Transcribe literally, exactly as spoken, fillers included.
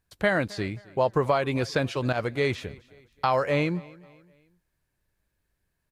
transparency while providing essential navigation. Our aim?